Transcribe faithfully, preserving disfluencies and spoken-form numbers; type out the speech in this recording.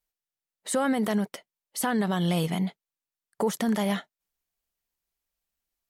Suomentanut Sanna Van Leiven. Kustantaja